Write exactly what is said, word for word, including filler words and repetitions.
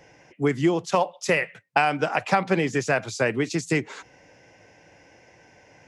with your top tip um, that accompanies this episode, which is to